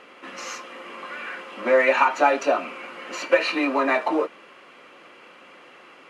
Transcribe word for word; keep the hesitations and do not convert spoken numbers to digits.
Very hot item, especially when I cook.